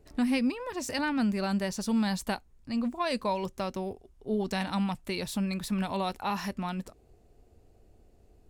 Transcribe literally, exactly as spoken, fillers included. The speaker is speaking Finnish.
No hei, millaisessa elämäntilanteessa sun mielestä niin kuin voi kouluttautua uuteen ammattiin, jos on niin kuin semmoinen olo, että ah, että mä oon nyt